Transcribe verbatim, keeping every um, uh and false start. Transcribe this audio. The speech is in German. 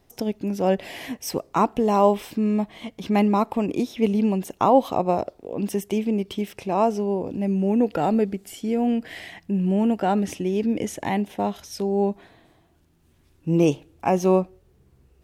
drücken soll, so ablaufen. Ich meine, Marco und ich, wir lieben uns auch, aber uns ist definitiv klar, so eine monogame Beziehung, ein monogames Leben ist einfach so, nee, also